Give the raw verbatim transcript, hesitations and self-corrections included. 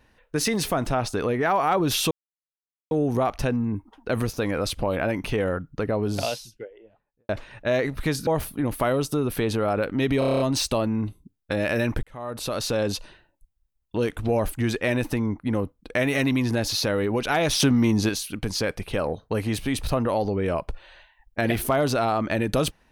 the scene's fantastic. Like I, I was so, so wrapped in everything at this point. I didn't care. Like I was. Oh, this is great. Yeah. Yeah. Uh, because Worf, you know, fires the, the phaser at it, maybe on stun, uh, and then Picard sort of says, "Like Worf, use anything, you know, any any means necessary," which I assume means it's been set to kill. Like he's he's turned it all the way up, and yeah. he fires it at him, and it does